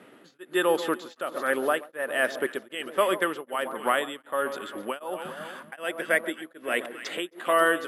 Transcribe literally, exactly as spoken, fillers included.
that did all sorts of stuff, and I liked that aspect of the game. It felt like there was a wide variety of cards as well. I like the fact that you could like take cards